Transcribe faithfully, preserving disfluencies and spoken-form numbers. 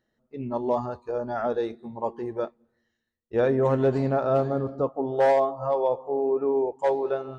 إن الله كان عليكم رقيبا. يا أيها الذين آمنوا اتقوا الله وقولوا قولا